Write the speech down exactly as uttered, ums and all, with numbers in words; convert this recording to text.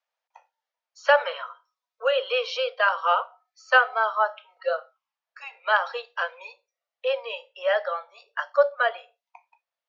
Sa mère, Weleje Dara Samaratunga Kumari Ami, est née et a grandi à Kotmale.